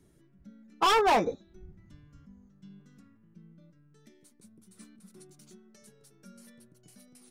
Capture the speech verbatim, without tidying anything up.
oval,